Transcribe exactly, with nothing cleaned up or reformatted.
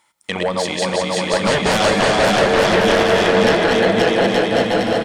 in one season.